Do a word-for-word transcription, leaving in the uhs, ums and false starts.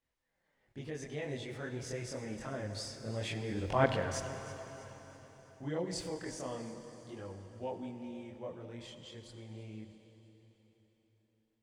Because again, as you've heard me say so many times, unless you're new to the podcast, we always focus on, you know, what we need, what relationships we need,